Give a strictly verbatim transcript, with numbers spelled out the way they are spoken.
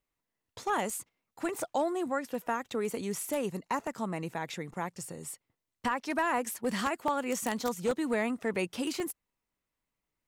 Plus, Quince only works with factories that use safe and ethical manufacturing practices. Pack your bags with high-quality essentials you'll be wearing for vacations